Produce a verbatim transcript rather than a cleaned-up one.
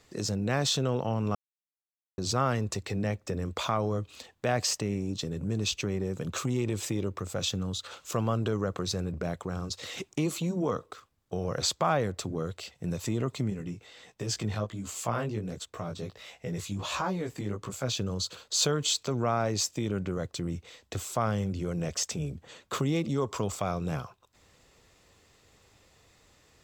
is a national online designed to connect and empower backstage and administrative and creative theater professionals from underrepresented backgrounds. If you work or aspire to work in the theater community, this can help you find your next project. And if you hire theater professionals, search the Rise Theater Directory to find your next team. Create your profile now.